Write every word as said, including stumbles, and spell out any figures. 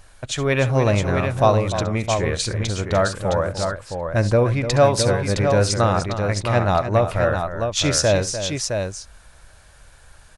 Infatuated Helena follows Demetrius into the dark forest, and though he tells her that he does not and cannot love her, she says,